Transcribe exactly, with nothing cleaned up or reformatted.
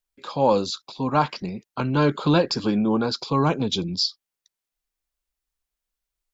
cause chloracne are now collectively known as chloracnegens.